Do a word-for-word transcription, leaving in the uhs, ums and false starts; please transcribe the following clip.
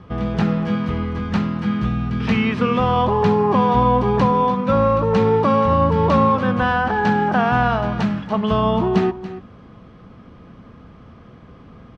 She's long gone and now I'm alone.